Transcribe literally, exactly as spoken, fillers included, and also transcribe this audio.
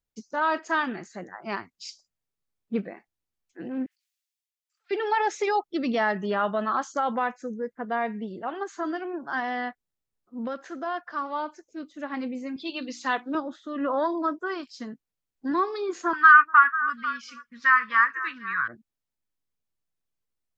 etkisi artar mesela yani işte gibi. Hmm, Bir numarası yok gibi geldi ya bana. Asla abartıldığı kadar değil. Ama sanırım e, Batı'da kahvaltı kültürü hani bizimki gibi serpme usulü olmadığı için buna mı insanlara farklı, değişik, güzel geldi bilmiyorum.